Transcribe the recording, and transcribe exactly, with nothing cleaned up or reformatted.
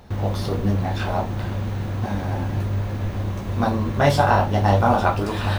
หกศูนย์หนึ่งนะครับมันไม่สะอาดยังไงบ้างล่ะครับคุณลูกค้า